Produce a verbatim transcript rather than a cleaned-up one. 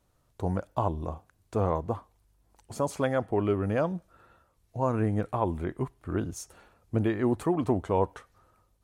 De är alla döda. Och sen slänger han på luren igen och han ringer aldrig upp Reese. Men det är otroligt oklart